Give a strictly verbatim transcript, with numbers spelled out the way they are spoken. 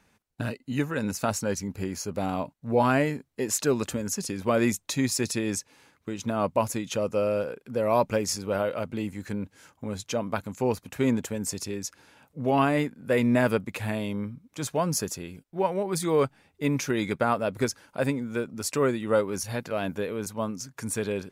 Uh, you've written this fascinating piece about why it's still the twin cities, why these two cities which now abut each other, there are places where I believe you can almost jump back and forth between the twin cities, why they never became just one city. What what was your intrigue about that? Because I think the, the story that you wrote was headlined that it was once considered